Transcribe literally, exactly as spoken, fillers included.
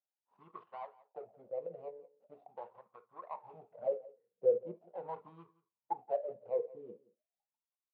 Sie beschreibt den Zusammenhang zwischen der Temperaturabhängigkeit der Gipsenergie und der Enthalpie.